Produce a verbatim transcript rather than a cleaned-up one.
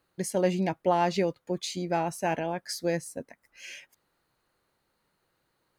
kdy se leží na pláži, odpočívá se a relaxuje se, tak